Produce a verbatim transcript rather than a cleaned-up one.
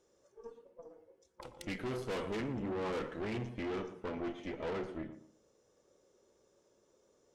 Because for him you are a green field from which he always returns.